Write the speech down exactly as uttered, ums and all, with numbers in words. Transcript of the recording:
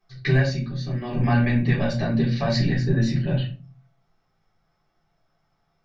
Clásicos son normalmente bastante fáciles de descifrar.